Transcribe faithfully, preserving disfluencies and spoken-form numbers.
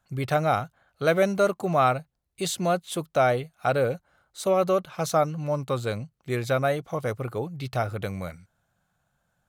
बिथाङा लवेंदर कुमार, इस्मत चुगताई आरो सआदत हासान मंट'जों लिरजानाय फावथायफोरखौ दिथा होदोंमोन।